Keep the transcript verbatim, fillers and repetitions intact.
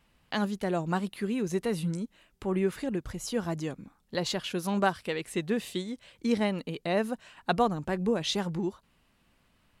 invite alors Marie Curie aux États-Unis pour lui offrir le précieux radium. La chercheuse embarque avec ses deux filles, Irène et Ève, à bord d'un paquebot à Cherbourg.